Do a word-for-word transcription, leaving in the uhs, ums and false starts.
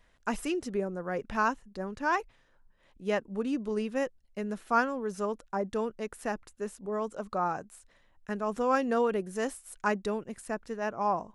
I seem to be on the right path, don't I? Yet, would you believe it? In the final result, I don't accept this world of gods. And although I know it exists, I don't accept it at all.